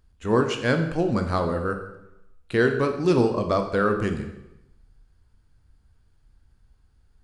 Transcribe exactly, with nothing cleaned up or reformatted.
George M. Pullman, however, cared but little about their opinion.